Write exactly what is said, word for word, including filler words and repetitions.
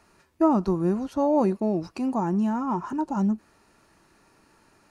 야, 너 왜 웃어? 이거 웃긴 거 아니야. 하나도 안 웃...